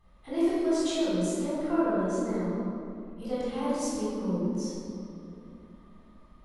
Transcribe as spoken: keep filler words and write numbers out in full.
And if it was Chili's, then colorless now, it had had its big moments.